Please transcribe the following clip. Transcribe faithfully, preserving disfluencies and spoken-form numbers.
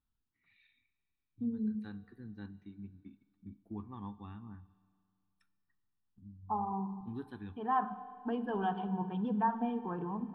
Ừ. Nhưng mà dần dần cứ dần dần thì mình bị bị cuốn vào nó quá mà Ờ, ừm, không dứt ra được. thế là bây giờ là thành một cái niềm đam mê của ấy đúng không?